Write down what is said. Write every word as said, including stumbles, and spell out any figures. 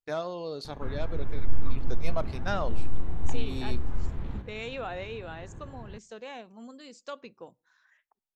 demasiado desarrollada, pero que los tenía marginados. Sí, ah, Y de ahí va, de ahí va. Es como la historia de un mundo distópico.